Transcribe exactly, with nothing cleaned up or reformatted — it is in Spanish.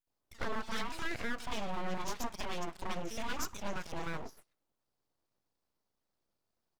Como cabeza ha ofrecido numerosas tradiciones relacionadas.